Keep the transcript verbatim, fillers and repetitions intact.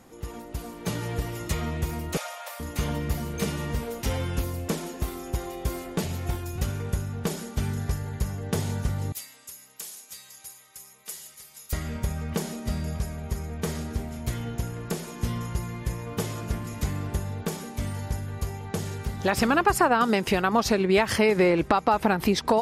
La semana pasada mencionamos el viaje del Papa Francisco